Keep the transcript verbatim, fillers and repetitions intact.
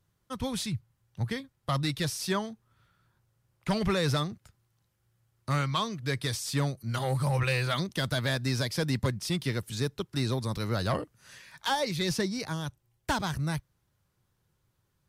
toi aussi, OK? Par des questions complaisantes, un manque de questions non complaisantes quand tu avais des accès à des politiciens qui refusaient toutes les autres entrevues ailleurs. Hey, j'ai essayé en tabarnak